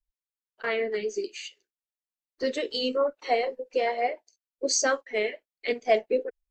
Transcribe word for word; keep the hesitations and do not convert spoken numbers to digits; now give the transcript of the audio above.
Ionisation. तो जो ई not है वो क्या है, वो सम है एंथैल्पी